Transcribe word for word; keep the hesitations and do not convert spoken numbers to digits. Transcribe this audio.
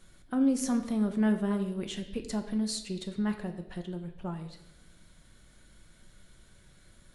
"Only something of no value which I picked up in a street of Mecca," the peddler replied.